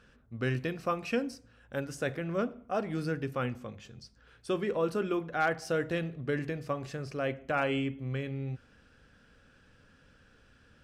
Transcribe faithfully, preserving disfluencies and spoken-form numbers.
built-in functions, and the second one are user-defined functions. So we also looked at certain built-in functions like type, min,